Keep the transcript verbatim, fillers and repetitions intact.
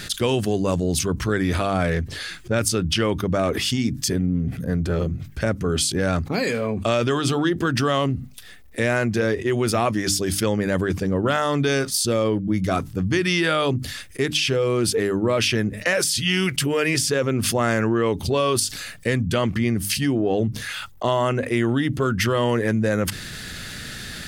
Scoville levels were pretty high. That's a joke about heat and, and uh, peppers, yeah. Hi-yo. Uh, there was a Reaper drone, and uh, it was obviously filming everything around it, so we got the video. It shows a Russian S U twenty-seven flying real close and dumping fuel on a Reaper drone, and then a